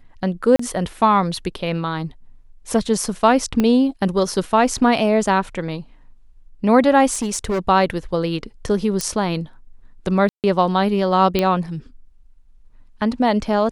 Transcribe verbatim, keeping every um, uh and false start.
and goods and farms became mine, such as sufficed me and will suffice my heirs after me. Nor did I cease to abide with Walid till he was slain, the mercy of Almighty Allah be on him. And men tell a